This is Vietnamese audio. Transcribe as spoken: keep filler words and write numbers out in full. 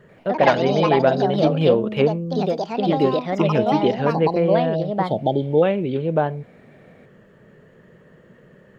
Ơ, Tất cái cả đó thì mình nghĩ là bạn bạn nên tìm hiểu hiểu thêm thêm tìm hiểu chi tiết hơn về tìm con hiểu chi muỗi tiết hơn về bạn định cái nuôi, ví dụ như cái bạn sản phẩm bạn định nuôi, ví dụ như bạn